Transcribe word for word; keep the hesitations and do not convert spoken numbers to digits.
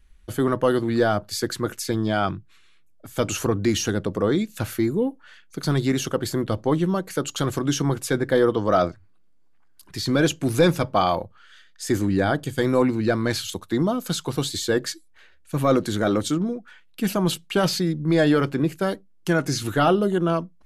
Θα φύγω να πάω για δουλειά από τις έξι μέχρι τις εννιά, θα τους φροντίσω για το πρωί, θα φύγω, θα ξαναγυρίσω κάποια στιγμή το απόγευμα και θα τους ξαναφροντίσω μέχρι τις έντεκα η ώρα το βράδυ. Τις ημέρες που δεν θα πάω στη δουλειά και θα είναι όλη η δουλειά μέσα στο κτήμα, θα σηκωθώ στις έξι, θα βάλω τις γαλότσες μου και θα μας πιάσει μία η ώρα τη νύχτα και να τις βγάλω για να